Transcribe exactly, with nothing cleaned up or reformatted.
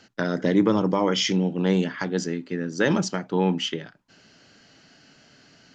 آه تقريبا أربعة وعشرين أغنية حاجة زي كده، ازاي ما سمعتهمش يعني.